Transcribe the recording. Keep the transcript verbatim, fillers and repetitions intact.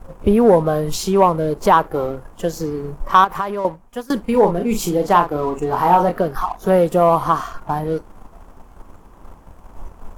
比我们希望的价格，就是他他又就是比我们预期的价格，我觉得还要再更好，所以就哈，反正就